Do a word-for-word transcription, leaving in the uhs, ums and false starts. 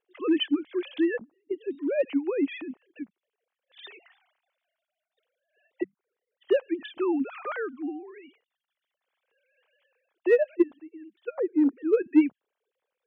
Punishment for sin is a graduation. Sin. Stepping stone to higher glory. Death is the insight into a deep